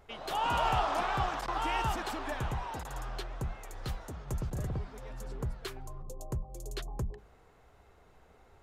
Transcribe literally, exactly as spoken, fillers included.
Oh, wow, and Dan sits him down.